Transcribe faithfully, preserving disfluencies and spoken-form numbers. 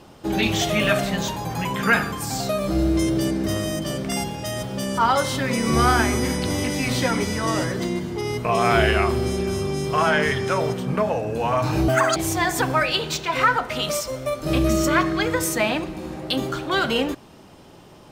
H D left his regrets. I'll show you mine if you show me yours. I, uh, I don't know. Uh... It says that we're each to have a piece, exactly the same, including